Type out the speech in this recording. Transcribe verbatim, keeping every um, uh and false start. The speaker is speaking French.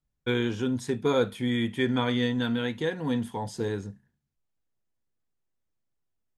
Euh, je ne sais pas, tu, tu es marié à une Américaine ou à une Française?